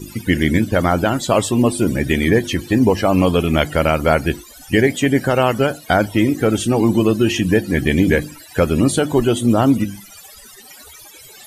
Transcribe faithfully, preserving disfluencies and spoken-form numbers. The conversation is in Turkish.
birliğinin temelden sarsılması nedeniyle çiftin boşanmalarına karar verdi. Gerekçeli kararda erkeğin karısına uyguladığı şiddet nedeniyle kadınınsa kocasından